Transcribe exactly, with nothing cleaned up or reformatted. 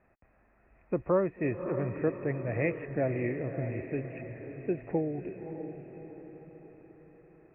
The process of encrypting the hash value of a message is called